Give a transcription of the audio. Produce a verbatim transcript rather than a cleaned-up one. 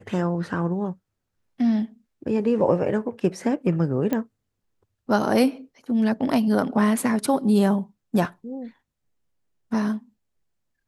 theo sau đúng không? Ừ. Bây giờ đi vội vậy đâu có kịp xếp gì mà gửi đâu. Vậy nói chung là cũng ảnh hưởng qua xáo trộn nhiều nhở. Ừ. Vâng.